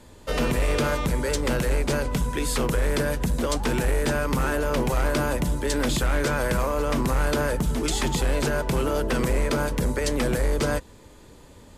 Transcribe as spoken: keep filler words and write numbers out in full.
Maybach, and baby I lay back, please obey that, don't delay that. My love, white light, been a shy guy all of my life. We should change that, pull up the Maybach, and bend your lay back.